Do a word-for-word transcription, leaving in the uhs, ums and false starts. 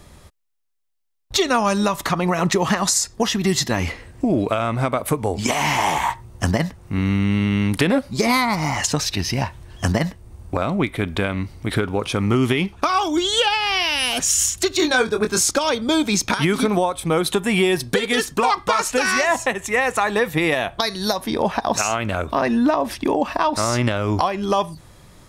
Do you know I love coming round your house? What should we do today? Ooh, um, how about football? Yeah! And then? Mm, dinner? Yeah! Sausages, yeah. And then? Well, we could, um, we could watch a movie. Oh, yes! Did you know that with the Sky Movies pack... You, you can watch most of the year's biggest, biggest blockbusters? blockbusters! Yes, yes, I live here. I love your house. I know. I love your house. I know. I love...